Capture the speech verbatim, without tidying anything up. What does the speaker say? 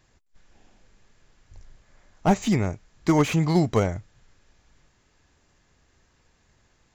афина ты очень глупая